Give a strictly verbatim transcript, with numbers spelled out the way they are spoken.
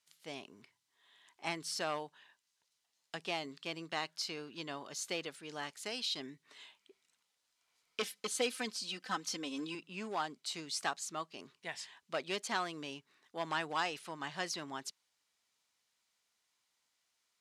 thing. And so, again, getting back to, you know, a state of relaxation, if, say, for instance, you come to me and you, you want to stop smoking. Yes. But you're telling me, well, my wife or my husband wants